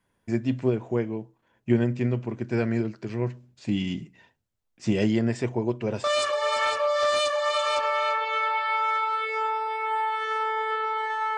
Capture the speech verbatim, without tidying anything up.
ese tipo de juego, yo no entiendo por qué te da miedo el terror. Si, si ahí en ese juego tú eras...